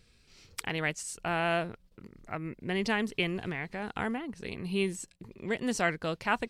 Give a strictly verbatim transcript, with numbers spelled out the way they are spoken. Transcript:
And he writes uh, um, many times in America, Our Magazine. He's written this article, Catholic